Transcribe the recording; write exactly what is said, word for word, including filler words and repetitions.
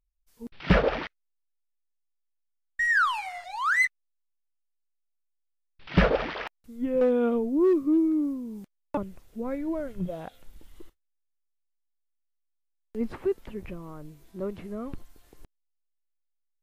Yeah, woohoo! Why are you wearing that? It's Winter, John, don't you know?